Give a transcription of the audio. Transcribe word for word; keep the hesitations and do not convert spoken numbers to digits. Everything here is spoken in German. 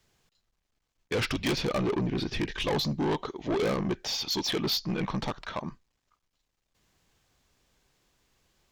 Er studierte an der Universität Klausenburg, wo er mit Sozialisten in Kontakt kam.